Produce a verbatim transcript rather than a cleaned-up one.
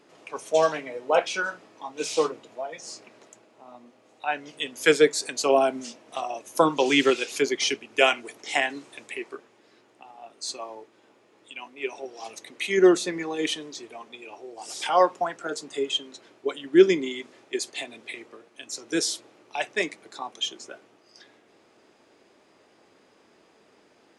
performing a lecture on this sort of device. Um, I'm in physics, and so I'm a firm believer that physics should be done with pen and paper. Uh, so you don't need a whole lot of computer simulations, you don't need a whole lot of PowerPoint presentations. What you really need is pen and paper, and so this, I think, accomplishes that.